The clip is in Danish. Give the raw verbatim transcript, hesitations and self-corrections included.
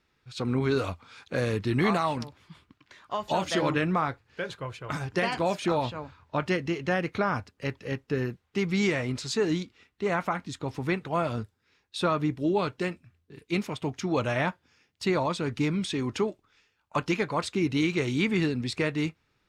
som nu hedder øh, det nye offshore. navn. Offshore, offshore Danmark. Dansk Offshore. Dansk, Dansk Offshore. offshore. Og der, det, der er det klart, at, at uh, det vi er interesseret i, det er faktisk at forvente røret, så vi bruger den infrastruktur, der er, til også at gemme C O to. Og det kan godt ske, at det ikke er i evigheden, vi skal det.